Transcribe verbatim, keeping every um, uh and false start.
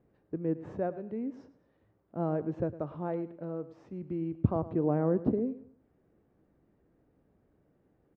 the mid seventies. Uh, it was at the height of C B popularity.